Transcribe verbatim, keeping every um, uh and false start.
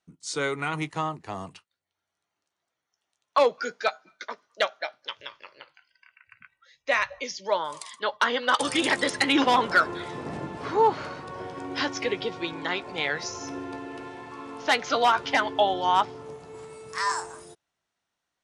So now he can't, can't. Oh, good God. Oh, no, no, no, no, no, no. That is wrong. No, I am not looking at this any longer. Whew. That's gonna give me nightmares. Thanks a lot, Count Olaf.